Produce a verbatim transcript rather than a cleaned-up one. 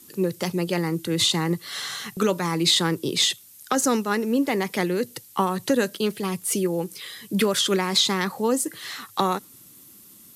nőttek meg jelentősen globálisan is. Azonban mindenek előtt a török infláció gyorsulásához a